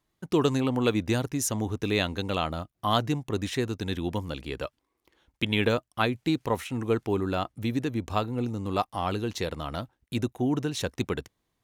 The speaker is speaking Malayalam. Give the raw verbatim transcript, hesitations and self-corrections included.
രാജ്യത്തുടനീളമുള്ള വിദ്യാർത്ഥി സമൂഹത്തിലെ അംഗങ്ങളാണ് ആദ്യം പ്രതിഷേധത്തിന് രൂപം നൽകിയത്, പിന്നീട് ഐടി പ്രൊഫഷണലുകൾ പോലുള്ള വിവിധ വിഭാഗങ്ങളിൽ നിന്നുള്ള ആളുകൾ ചേർന്നാണ് ഇത് കൂടുതൽ ശക്തിപ്പെടുത്തിയത്.